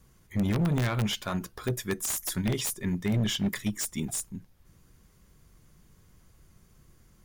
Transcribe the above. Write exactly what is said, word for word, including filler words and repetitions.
In jungen Jahren stand Prittwitz zunächst in dänischen Kriegsdiensten.